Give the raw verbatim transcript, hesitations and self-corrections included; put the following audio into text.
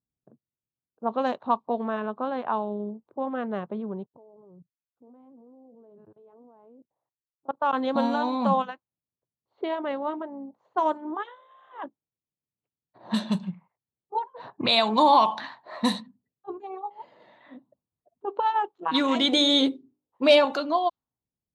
เราก็เลย พอกรงมาเราก็เลยเอาพวกมันน่ะไปอยู่ในกรง ทั้งแม่ทั้งลูกเลย เลี้ยงไว้ เพราะตอนนี้อ๋มันเริ่มโตอ แล้ว เชื่อไหมว่ามันซนมาก วุ่น แมวงอก เออ แมว จะบ้าตาอยู่ดย ี ๆ แมวก็งอก